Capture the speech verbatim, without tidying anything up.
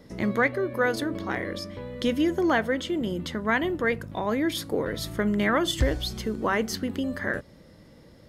and breaker grows or pliers give you the leverage you need to run and break all your scores from narrow strips to wide sweeping curves.